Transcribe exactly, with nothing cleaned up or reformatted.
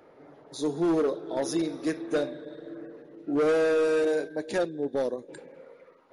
ظهور عظيم جدا ومكان مبارك.